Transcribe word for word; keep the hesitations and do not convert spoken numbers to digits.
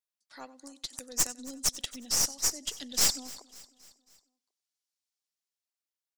probably to the resemblance between a sausage and a snorkel.